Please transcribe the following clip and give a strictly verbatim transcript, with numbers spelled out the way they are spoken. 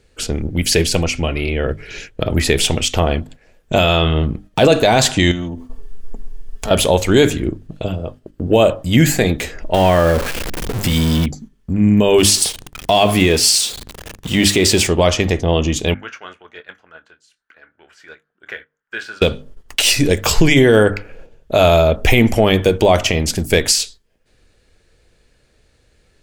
and we've saved so much money, or uh, we saved so much time. Um, I'd like to ask you, perhaps all three of you, uh, what you think are the most obvious use cases for blockchain technologies, and which ones will get implemented, and we'll see like, okay, this is a, a clear uh, pain point that blockchains can fix.